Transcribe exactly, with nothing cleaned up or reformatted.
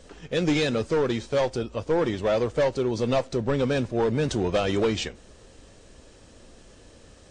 In the end, authorities felt it, authorities rather felt it was enough to bring him in for a mental evaluation.